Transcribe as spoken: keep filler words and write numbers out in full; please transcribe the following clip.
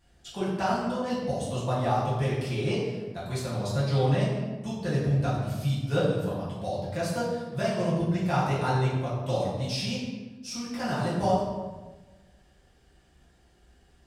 ascoltando nel posto sbagliato, perché da questa nuova stagione tutte le puntate di feed in formato podcast vengono pubblicate alle quattordici sul canale Pod.